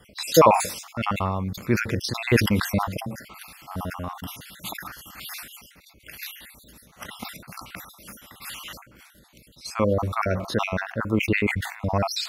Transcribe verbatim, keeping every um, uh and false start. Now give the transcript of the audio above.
So, um, if we look at his example, uh, so I've got uh, every day plus